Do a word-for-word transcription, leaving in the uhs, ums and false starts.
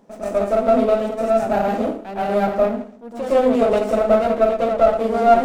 प्रत्येक प्रत्येक